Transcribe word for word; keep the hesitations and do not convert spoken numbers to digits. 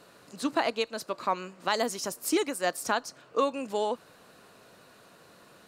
ein super Ergebnis bekommen, weil er sich das Ziel gesetzt hat, irgendwo